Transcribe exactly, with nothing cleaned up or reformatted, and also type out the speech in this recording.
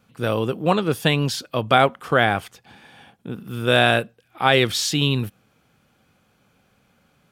though, that one of the things about craft that I have seen